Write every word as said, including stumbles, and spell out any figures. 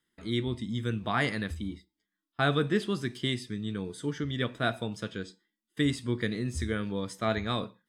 able to even buy N F Ts. However, this was the case when, you know, social media platforms such as Facebook and Instagram were starting out.